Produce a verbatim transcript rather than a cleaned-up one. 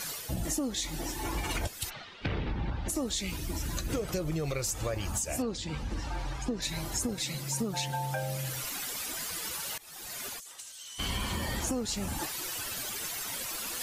Слушай. Слушай. Кто-то в нем растворится. Слушай. Слушай, слушай, слушай. Слушай.